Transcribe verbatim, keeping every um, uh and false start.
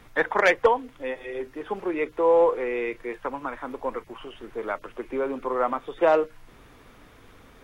Es correcto, eh, es un proyecto eh, que estamos manejando con recursos desde la perspectiva de un programa social